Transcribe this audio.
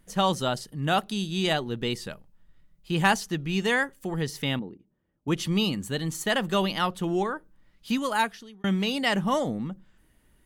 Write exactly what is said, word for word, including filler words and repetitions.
tells us, Naki yia lebeso. He has to be there for his family, which means that instead of going out to war, he will actually remain at home